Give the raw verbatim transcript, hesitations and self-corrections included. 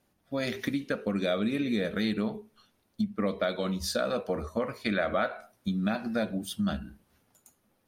Fue escrita por Gabriel Guerrero y protagonizada por Jorge Lavat y Magda Guzmán.